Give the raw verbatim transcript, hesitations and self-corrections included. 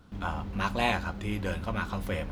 มาร์กแรกครับที่เดินเข้ามาเข้าเฟรม